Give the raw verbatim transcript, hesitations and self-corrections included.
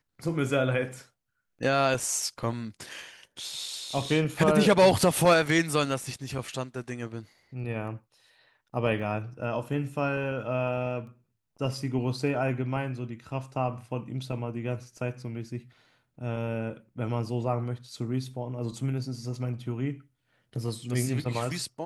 Tut mir sehr leid. Ja, es komm. Auf jeden Hätte ich Fall, aber auch davor erwähnen sollen, dass ich nicht auf Stand der Dinge bin. ja, aber egal. Äh, auf jeden Fall, äh, dass die Gorosei allgemein so die Kraft haben, von Imsama die ganze Zeit so mäßig, äh, wenn man so sagen möchte, zu respawnen. Also zumindest ist das meine Theorie, dass das Dass wegen sie Imsama wirklich ist.